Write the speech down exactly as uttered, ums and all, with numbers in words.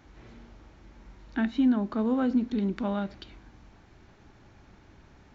афина у кого возникли неполадки